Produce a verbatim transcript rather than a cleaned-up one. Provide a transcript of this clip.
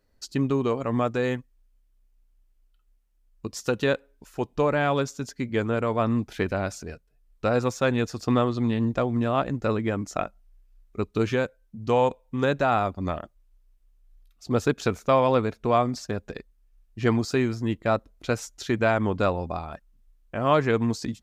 s tím jdou dohromady v podstatě fotorealisticky generovaný tři dé svět. To je zase něco, co nám změní ta umělá inteligence, protože do nedávna jsme si představovali virtuální světy, že musí vznikat přes tři dé modelování. Jo, že musí